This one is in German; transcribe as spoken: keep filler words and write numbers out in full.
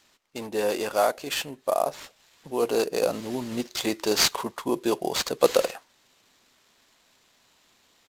In der irakischen Baath wurde er nun Mitglied des Kulturbüros der Partei.